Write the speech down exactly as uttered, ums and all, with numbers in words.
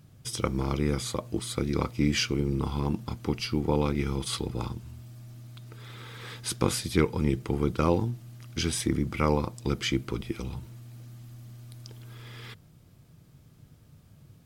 Sestra Mária sa usadila k Ježišovým nohám a počúvala jeho slovám. Spasiteľ o nej povedal, že si vybrala lepší podiel.